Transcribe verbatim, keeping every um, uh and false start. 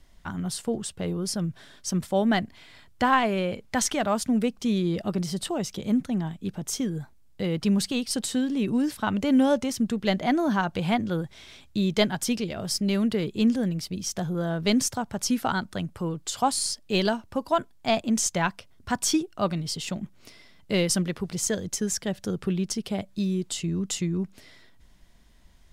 Anders Foghs periode som, som formand, der, øh, der sker der også nogle vigtige organisatoriske ændringer i partiet. Øh, de er måske ikke så tydelige udefra, men det er noget af det, som du blandt andet har behandlet i den artikel, jeg også nævnte indledningsvis, der hedder Venstre partiforandring på trods eller på grund af en stærk partiorganisation, øh, som blev publiceret i tidsskriftet Politica i tyve tyve.